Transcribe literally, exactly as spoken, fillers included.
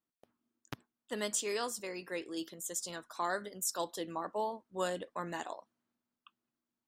The materials vary greatly, consisting of carved and sculpted marble, wood, or metal.